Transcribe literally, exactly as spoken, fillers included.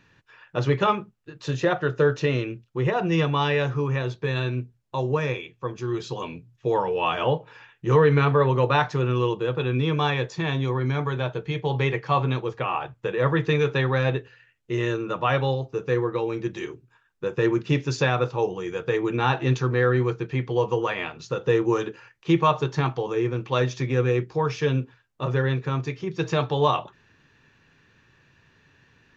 As we come to chapter thirteen, we have Nehemiah, who has been away from Jerusalem for a while. You'll remember, we'll go back to it in a little bit, but in Nehemiah ten, you'll remember that the people made a covenant with God, that everything that they read in the Bible that they were going to do, that they would keep the Sabbath holy, that they would not intermarry with the people of the lands, that they would keep up the temple. They even pledged to give a portion of their income to keep the temple up.